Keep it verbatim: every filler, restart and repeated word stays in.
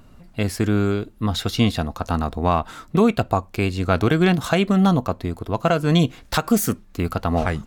する、まあ、初心者の方などはどういったパッケージがどれぐらいの配分なのかということ分からずに託すっていう方も